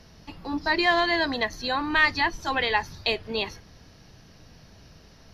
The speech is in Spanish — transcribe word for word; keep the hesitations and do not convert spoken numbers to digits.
Un periodo de dominación maya sobre las etnias.